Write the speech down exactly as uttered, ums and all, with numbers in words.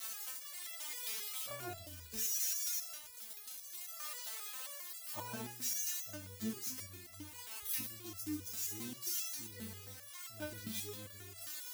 Ares é um deus grego, filho do deus Zeus e Hera na religião grega.